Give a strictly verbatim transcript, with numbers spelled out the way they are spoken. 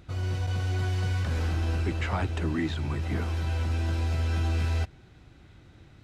We tried to reason with you.